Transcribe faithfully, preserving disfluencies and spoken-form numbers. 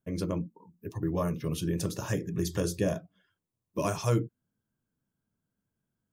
things. And they probably won't, to be honest with you, in terms of the hate that these players get. But I hope